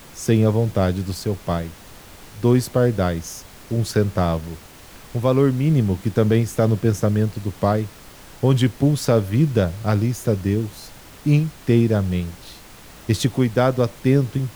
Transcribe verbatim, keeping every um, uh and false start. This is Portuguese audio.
sem a vontade do seu pai. Dois pardais, um centavo. Um valor mínimo que também está no pensamento do Pai. Onde pulsa a vida, ali está Deus, inteiramente. Este cuidado atento em